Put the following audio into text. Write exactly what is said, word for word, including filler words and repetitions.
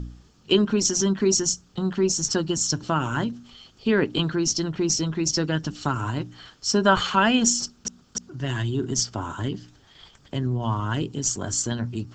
increases, increases, increases till it gets to five. Here it increased, increased, increased till it got to five. So the highest value is five, and y is less than or equal